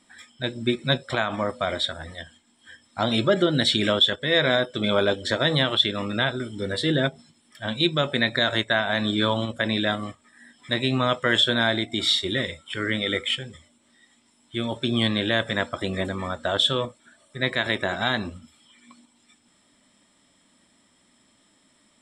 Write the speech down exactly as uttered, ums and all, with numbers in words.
Nag nag-clamor para sa kanya. Ang iba doon, nasilaw sa pera, tumiwalag sa kanya kung sinong nanalo, doon na sila. Ang iba, pinagkakitaan yung kanilang naging mga personalities sila eh, during election. Yung opinion nila, pinapakinggan ng mga tao. So, pinagkakitaan.